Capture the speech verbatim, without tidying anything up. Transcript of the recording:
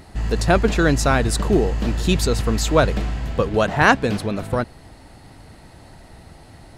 The temperature inside is cool and keeps us from sweating. But what happens when the front